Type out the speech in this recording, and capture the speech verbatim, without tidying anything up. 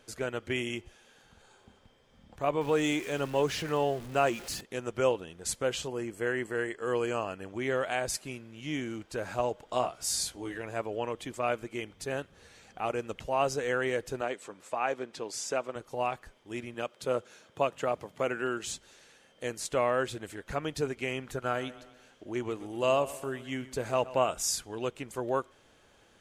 is going to be probably an emotional night in the building, especially very, very early on. And we are asking you to help us. We're going to have a one oh two point five The Game tent out in the plaza area tonight from five until seven o'clock, leading up to puck drop of Predators and Stars. And if you're coming to the game tonight, we would love for you to help us. We're looking for work.